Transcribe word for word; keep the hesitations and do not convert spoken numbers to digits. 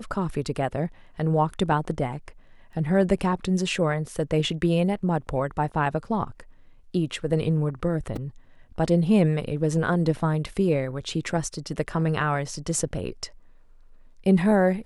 of coffee together and walked about the deck, and heard the captain's assurance that they should be in at Mudport by five o'clock, each with an inward burthen, but in him it was an undefined fear which he trusted to the coming hours to dissipate. In her